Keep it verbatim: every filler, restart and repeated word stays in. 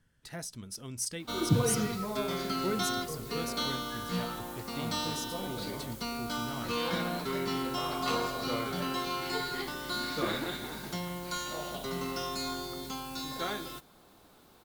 Testament's own statements concern. For instance, in First Corinthians chapter fifteen, verses forty-two to forty-nine. Sorry. Sorry. Don't.